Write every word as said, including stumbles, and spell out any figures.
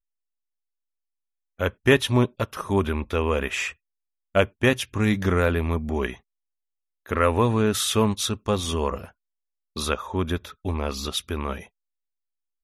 Опять мы отходим, товарищ. Опять проиграли мы бой. Кровавое солнце позора заходит у нас за спиной.